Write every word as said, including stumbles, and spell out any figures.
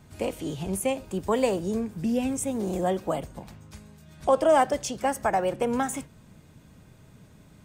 Te fíjense, tipo legging, bien ceñido al cuerpo. Otro dato, chicas, para verte más